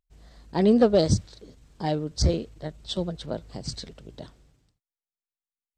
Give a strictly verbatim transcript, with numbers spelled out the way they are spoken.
And in the West, I would say that so much work has still to be done.